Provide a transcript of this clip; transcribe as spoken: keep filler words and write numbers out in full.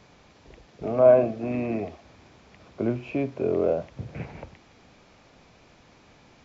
найди, включи тв.